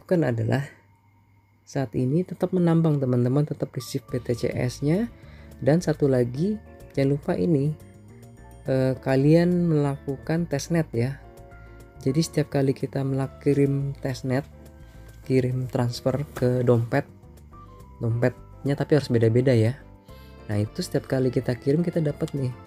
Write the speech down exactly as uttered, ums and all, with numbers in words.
lakukan adalah saat ini tetap menambang teman-teman, tetap receive B T C S nya. Dan satu lagi jangan lupa ini eh, kalian melakukan testnet ya. Jadi setiap kali kita kirim testnet, kirim transfer ke dompet, dompetnya tapi harus beda-beda ya. Nah itu setiap kali kita kirim kita dapat nih